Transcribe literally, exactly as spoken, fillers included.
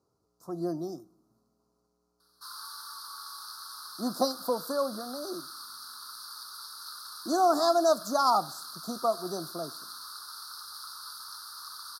for your need. You can't fulfill your need. You don't have enough jobs to keep up with inflation.